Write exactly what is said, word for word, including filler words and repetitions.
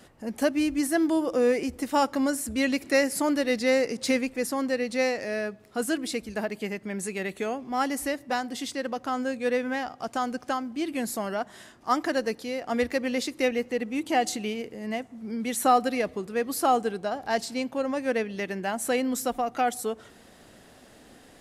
Tabii bizim bu e, ittifakımız birlikte son derece çevik ve son derece e, hazır bir şekilde hareket etmemizi gerekiyor. Maalesef ben Dışişleri Bakanlığı görevime atandıktan bir gün sonra Ankara'daki Amerika Birleşik Devletleri Büyükelçiliğine bir saldırı yapıldı ve bu saldırıda elçiliğin koruma görevlilerinden Sayın Mustafa Akarsu